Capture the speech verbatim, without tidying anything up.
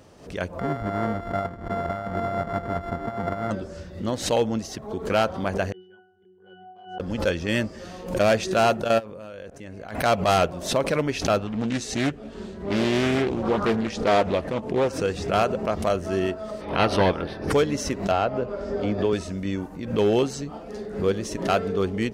Aqui não só o município do Crato, mas da região, muita gente, a estrada tinha acabado, só que era uma estrada do município e o governo do estado acampou essa estrada para fazer as obras. Foi licitada em dois mil e doze, foi licitada em dois mil e